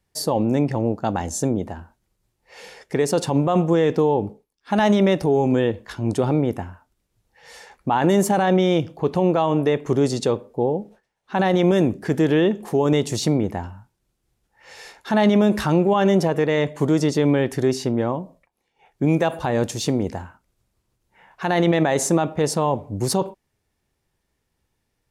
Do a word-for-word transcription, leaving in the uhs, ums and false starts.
수 없는 경우가 많습니다. 그래서 전반부에도 하나님의 도움을 강조합니다. 많은 사람이 고통 가운데 부르짖었고 하나님은 그들을 구원해 주십니다. 하나님은 간구하는 자들의 부르짖음을 들으시며 응답하여 주십니다. 하나님의 말씀 앞에서 무섭